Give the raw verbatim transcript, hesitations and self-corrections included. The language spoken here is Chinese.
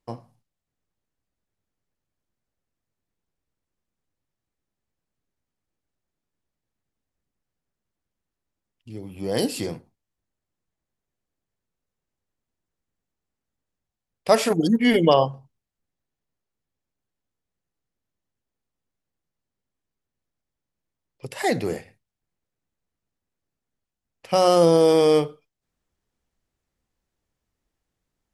啊，有圆形，它是文具吗？不太对，它